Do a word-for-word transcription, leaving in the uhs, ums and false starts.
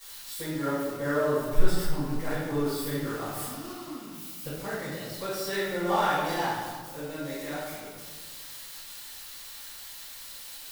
his finger up the barrel of the pistol and the guy blew his finger off. The partner did. But saved their lives. Yeah. And then they captured